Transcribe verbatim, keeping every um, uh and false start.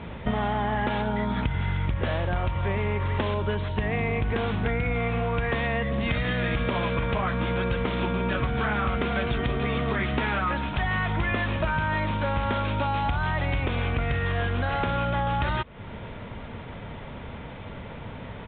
Smile that I'll fake for the sake of being with you. Everything falls apart, even the people who never frown eventually break down. The sacrifice of partying in the light.